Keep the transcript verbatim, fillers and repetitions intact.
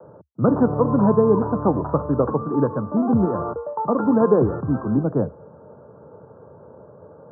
مركز أرض الهدايا للتسوق تخفيضات تصل إلى خمسين بالمئة. أرض الهدايا في كل مكان.